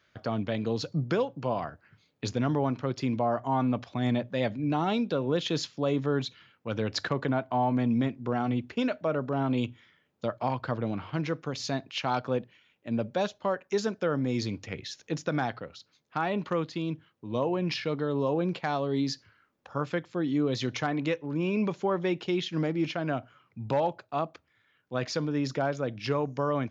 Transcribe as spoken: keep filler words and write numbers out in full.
Locked On Bengals. Built Bar is the number one protein bar on the planet. They have nine delicious flavors, whether it's coconut, almond, mint brownie, peanut butter brownie. They're all covered in one hundred percent chocolate. And the best part isn't their amazing taste. It's the macros. High in protein, low in sugar, low in calories. Perfect for you as you're trying to get lean before vacation, or maybe you're trying to bulk up like some of these guys like Joe Burrow and